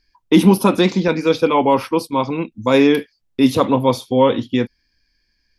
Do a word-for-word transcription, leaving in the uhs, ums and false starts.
Ich muss tatsächlich an dieser Stelle aber auch Schluss machen, weil ich habe noch was vor. Ich gehe jetzt